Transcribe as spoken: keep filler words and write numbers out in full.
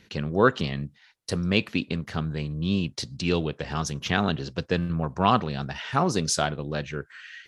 can work in to make the income they need to deal with the housing challenges. But then more broadly on the housing side of the ledger,